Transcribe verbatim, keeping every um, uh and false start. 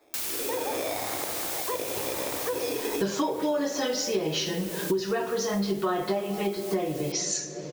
The Football Association was represented by David Davis.